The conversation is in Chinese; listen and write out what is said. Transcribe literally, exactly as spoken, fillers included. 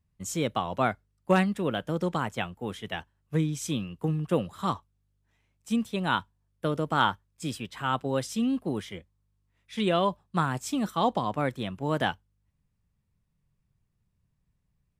感谢宝贝儿关注了兜兜爸讲故事的微信公众号。今天啊，兜兜爸继续插播新故事，是由马庆豪宝贝儿点播的。